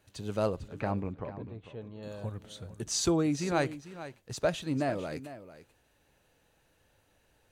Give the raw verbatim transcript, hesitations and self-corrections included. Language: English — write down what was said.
to develop a gambling problem. Addiction, yeah. one hundred percent. It's so easy, so like, easy, like especially, especially now, like, now, like